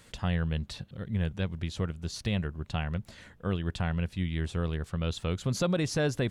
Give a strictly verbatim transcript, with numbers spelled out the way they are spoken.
retirement, or, you know, that would be sort of the standard retirement, early retirement a few years earlier for most folks. When somebody says they've